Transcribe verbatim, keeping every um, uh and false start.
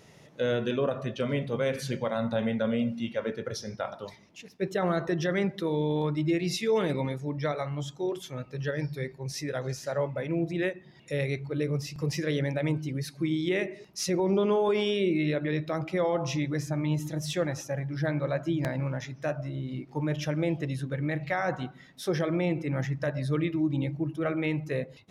eh, del loro atteggiamento verso i quaranta emendamenti che avete presentato? Ci aspettiamo un atteggiamento di derisione, come fu già l'anno scorso, un atteggiamento che considera questa roba inutile, eh, che le considera gli emendamenti quisquiglie. Secondo noi, abbiamo detto anche oggi, questa amministrazione sta riducendo Latina in una città di, commercialmente di supermercati, socialmente in una città di solitudini e culturalmente